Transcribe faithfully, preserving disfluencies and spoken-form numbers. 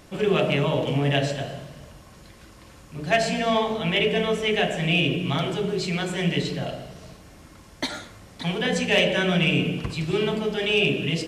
来るわけを思い出した。昔のアメリカの生活に満足しませんでした。友達がいたのに自分のことに嬉し